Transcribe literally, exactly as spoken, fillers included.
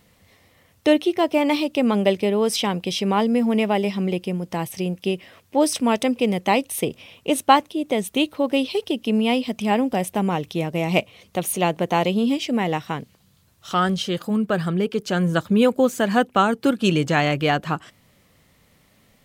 तुर्की का कहना है कि मंगल के रोज़ शाम के शिमाल में होने वाले हमले के मुतासरीन के पोस्टमार्टम के नताइज से इस बात की तस्दीक हो गई है कि कीमियाई हथियारों का इस्तेमाल किया गया है। तफसीलात बता रही हैं शुमैला खान। खान शेखून पर हमले के चंद जख्मियों को सरहद पार तुर्की ले जाया गया था।